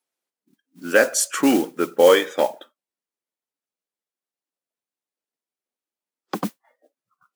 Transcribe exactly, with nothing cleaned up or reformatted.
That's true, the boy thought.